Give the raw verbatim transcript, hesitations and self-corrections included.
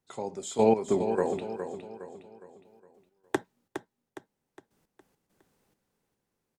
called The Soul of the World.